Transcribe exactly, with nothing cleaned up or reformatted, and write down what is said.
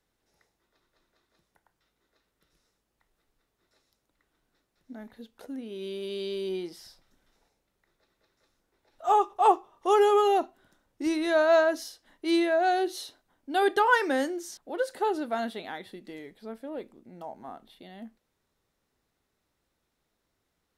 No, because please. Oh, oh, oh, no, yes, yes. No diamonds. What does Curse of Vanishing actually do? Because I feel like not much, you know?